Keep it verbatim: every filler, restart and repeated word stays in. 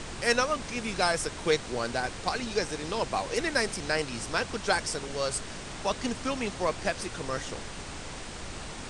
And I'm going to give you guys a quick one that probably you guys didn't know about. In the nineteen nineties, Michael Jackson was fucking filming for a Pepsi commercial.